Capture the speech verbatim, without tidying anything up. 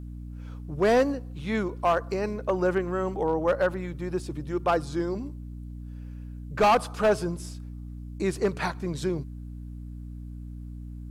When you are in a living room or wherever you do this, if you do it by Zoom, God's presence is impacting Zoom.